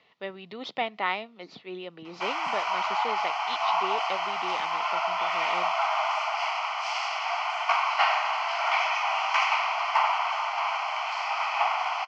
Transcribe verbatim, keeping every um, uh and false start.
when we do spend time, it's really amazing. But my sister is like each day, every day, I'm like talking to her, and